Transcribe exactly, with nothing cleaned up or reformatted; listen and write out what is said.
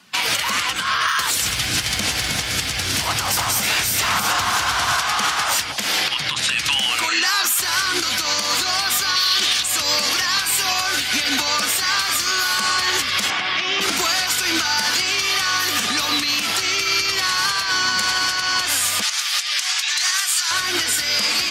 Colapsando todos van, sobra sol y en bolsas van. Impuesto invadirán, lo omitirás. La sangre seguirá.